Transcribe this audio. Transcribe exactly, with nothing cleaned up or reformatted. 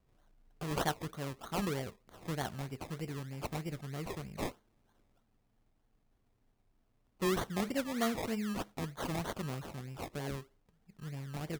a receptacle conduit for that negativity and those negative emotions. Those negative emotions are just emotions. They're, you know, neither